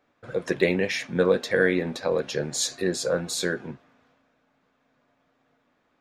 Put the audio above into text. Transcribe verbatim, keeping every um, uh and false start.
Of the Danish military intelligence is uncertain.